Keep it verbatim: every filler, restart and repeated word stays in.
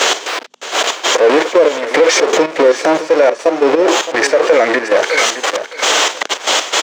Proiektuaren inflexio puntua izan zela azaldu du gizarte langileak.